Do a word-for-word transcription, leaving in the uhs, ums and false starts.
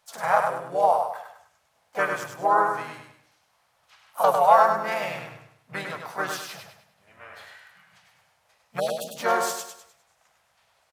to have a walk that is worthy of our name being a Christian. Not to just